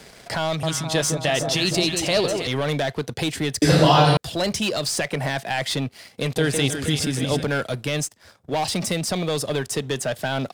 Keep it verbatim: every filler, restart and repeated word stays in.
Com, he suggested that J J Taylor, a running back with the Patriots, could log plenty of second half action in Thursday's preseason opener against Washington. Some of those other tidbits I found